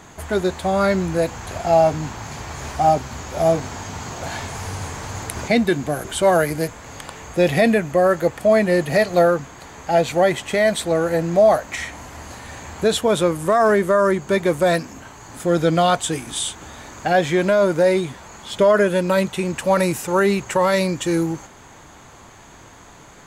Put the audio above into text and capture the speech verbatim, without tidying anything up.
After the time that um, uh, uh, Hindenburg, sorry, that that Hindenburg appointed Hitler as Vice Chancellor in March. This was a very, very big event for the Nazis. As you know, they started in nineteen twenty-three trying to